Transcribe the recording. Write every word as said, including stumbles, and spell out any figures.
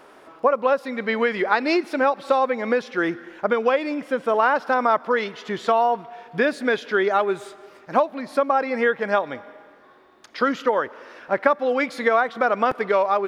What a blessing to be with you. I need some help solving a mystery. I've been waiting since the last time I preached to solve this mystery. I was, and hopefully somebody in here can help me. True story. A couple of weeks ago, actually about a month ago, I was